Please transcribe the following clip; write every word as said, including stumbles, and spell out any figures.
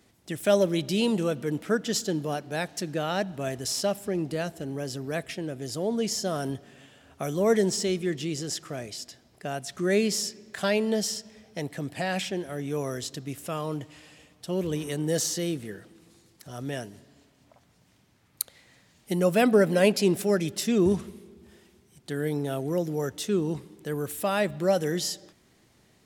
Dear fellow redeemed who have been purchased and bought back to God by the suffering, death, and resurrection of his only Son, our Lord and Savior Jesus Christ, God's grace, kindness, and compassion are yours to be found totally in this Savior. Amen. In November of nineteen forty-two, during uh, World War Two, there were five brothers